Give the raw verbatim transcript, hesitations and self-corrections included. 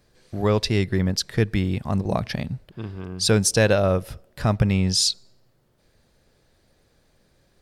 royalty agreements could be on the blockchain. Mm-hmm. So instead of companies